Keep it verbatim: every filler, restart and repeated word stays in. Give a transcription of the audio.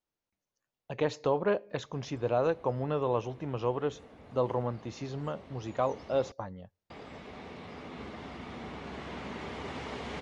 Aquesta obra és considerada com una de les últimes obres del romanticisme musical a Espanya.